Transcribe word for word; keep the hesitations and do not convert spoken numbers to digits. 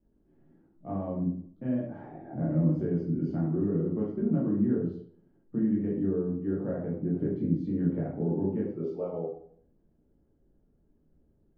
Um, and I don't want to say this to sound rude or anything, but it's been a number of years for you to get your your crack at the fifteen senior cap or or get to this level.